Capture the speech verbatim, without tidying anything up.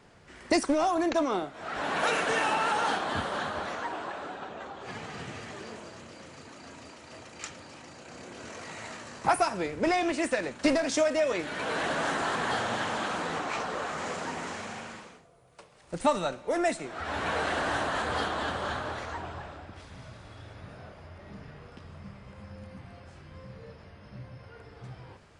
تسكت هون انت ما يا صاحبي بالله مش اسالك تقدر شو اداوي تفضل وين ماشي؟